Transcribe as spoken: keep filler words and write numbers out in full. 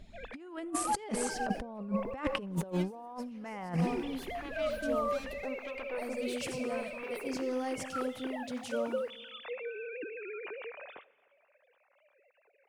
You insist upon backing the wrong man. The Israelites came to Jidron.